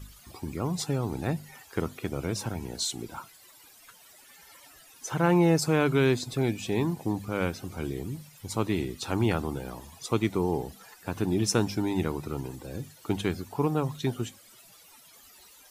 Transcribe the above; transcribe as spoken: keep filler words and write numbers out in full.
풍경 서영은의 그렇게 너를 사랑해였습니다. 사랑의 서약을 신청해 주신 공팔삼팔 님, 서디 잠이 안 오네요. 서디도 같은 일산 주민이라고 들었는데 근처에서 코로나 확진 소식